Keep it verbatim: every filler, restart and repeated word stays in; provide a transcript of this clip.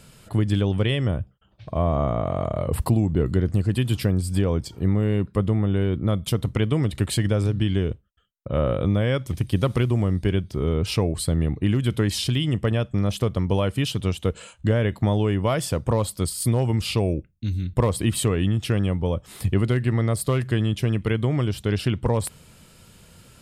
выделил время а, в клубе, говорит, не хотите что-нибудь сделать? И мы подумали, надо что-то придумать, как всегда забили а, на это, такие, да, придумаем перед а, шоу самим. И люди, то есть, шли, непонятно на что там была афиша, то, что Гарик, Малой и Вася просто с новым шоу. Угу. Просто, и все, и ничего не было. И в итоге мы настолько ничего не придумали, что решили просто